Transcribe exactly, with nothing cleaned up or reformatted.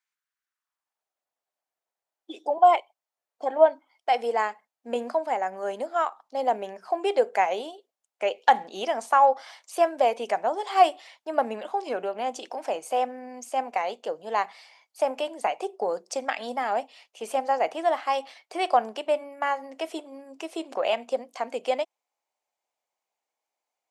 Chị cũng vậy, thật luôn. Tại vì là mình không phải là người nước họ, nên là mình không biết được cái cái ẩn ý đằng sau. Xem về thì cảm giác rất hay, nhưng mà mình vẫn không hiểu được nên là chị cũng phải xem xem cái, kiểu như là, xem cái giải thích của trên mạng như thế nào ấy, thì xem ra giải thích rất là hay. Thế thì còn cái bên ma cái phim cái phim của em Thiêm Thám Tử Kiên ấy